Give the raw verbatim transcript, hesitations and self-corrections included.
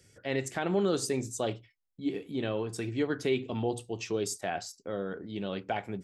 And it's kind of one of those things. It's like, you, you know, it's like if you ever take a multiple choice test or, you know, like back in the